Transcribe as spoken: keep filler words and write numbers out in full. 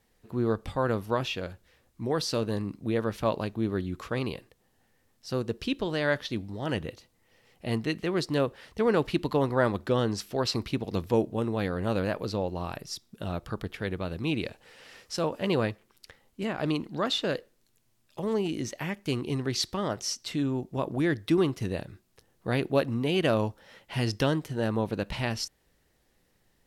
We were part of Russia more so than we ever felt like we were Ukrainian. So the people there actually wanted it. And th- there was no, there were no people going around with guns forcing people to vote one way or another. That was all lies uh, perpetrated by the media. So anyway, yeah, I mean, Russia only is acting in response to what we're doing to them, right? What NATO has done to them over the past